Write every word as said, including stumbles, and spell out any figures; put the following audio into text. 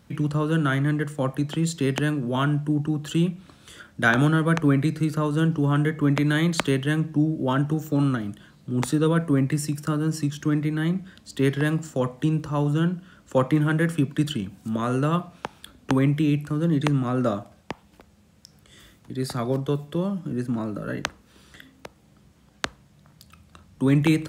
two thousand nine hundred forty-three, state rank one two two three, Diamond Harbour twenty-three thousand two hundred twenty-nine, state rank two one two four nine, Murshidabad twenty-six thousand six hundred twenty-nine, state rank fourteen thousand fourteen hundred fifty-three, Malda twenty-eight thousand, it is Malda, it is Sagar Dotto, it is Malda, right? twenty-eight